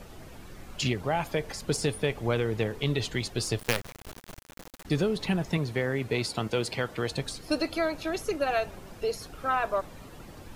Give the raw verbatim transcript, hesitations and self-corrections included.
geographic specific, whether they're industry specific. Do those kind of things vary based on those characteristics? So the characteristics that I describe are